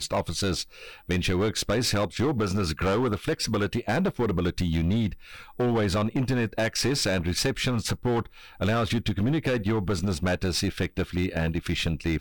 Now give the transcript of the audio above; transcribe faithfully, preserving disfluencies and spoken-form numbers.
offices. Venture Workspace helps your business grow with the flexibility and affordability you need. Always on internet access and reception support allows you to communicate your business matters effectively and efficiently.